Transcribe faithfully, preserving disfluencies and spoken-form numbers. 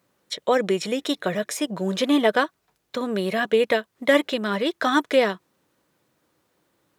और बिजली की कड़क से गूंजने लगा तो मेरा बेटा डर के मारे कांप गया।